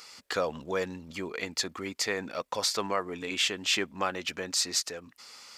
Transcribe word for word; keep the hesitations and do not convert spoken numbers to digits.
um, when you're integrating a customer relationship management system